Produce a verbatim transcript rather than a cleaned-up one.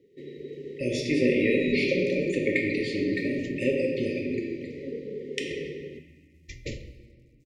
Aus dieser Ehe stammt auch der bekannte Chemiker Albert Lang.